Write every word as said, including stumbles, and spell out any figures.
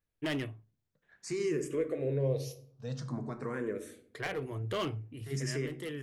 Un año. Sí, estuve como unos, de hecho, como cuatro años. Claro, un montón. Y Sí, sí, generalmente sí.